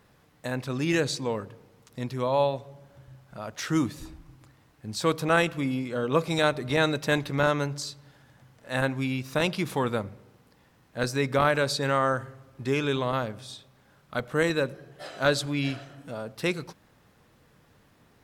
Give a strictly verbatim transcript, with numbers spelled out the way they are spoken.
and to lead us, Lord, into all uh, truth. And so tonight we are looking at, again, the Ten Commandments, and we thank you for them as they guide us in our daily lives. I pray that as we uh, take a